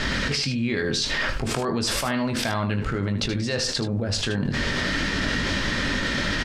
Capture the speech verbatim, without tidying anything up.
six years before it was finally found and proven to exist to Western